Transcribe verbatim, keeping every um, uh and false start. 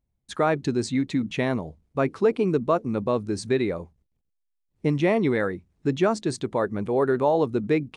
Subscribe to this YouTube channel by clicking the button above this video. In January, the Justice Department ordered all of the big